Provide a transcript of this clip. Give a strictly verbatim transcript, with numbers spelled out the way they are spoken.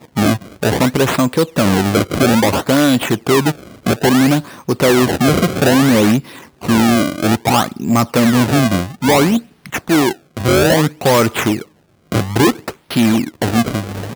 né? Essa é a impressão que eu tenho. Eles atiram bastante e tudo, mas termina o terrorista nesse frame aí, que ele tá matando um zumbi. E aí, tipo, é um corte bruto, que a gente